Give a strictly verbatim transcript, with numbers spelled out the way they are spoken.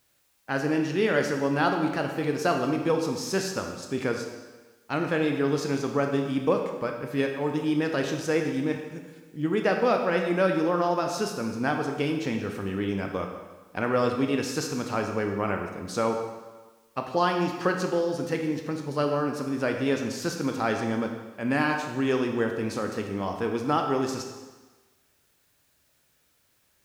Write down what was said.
As an engineer, I said, well, now that we kind of figured this out, let me build some systems, because I don't know if any of your listeners have read the e-book, but if you, or the E-Myth, I should say, the E-Myth. You read that book, right? You know, you learn all about systems, and that was a game changer for me reading that book. And I realized we need to systematize the way we run everything. So applying these principles and taking these principles I learned and some of these ideas and systematizing them, and that's really where things started taking off. It was not really just